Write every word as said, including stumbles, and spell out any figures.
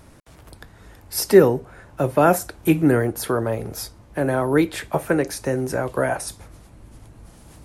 Still, a vast ignorance remains, and our reach often extends our grasp.